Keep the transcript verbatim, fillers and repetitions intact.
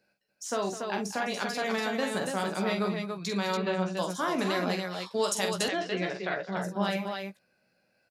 So, so I'm starting, I'm starting my own business. So I'm, I'm going to go do my own business full time. And they're like, well, what type of business are you going to start? I was like,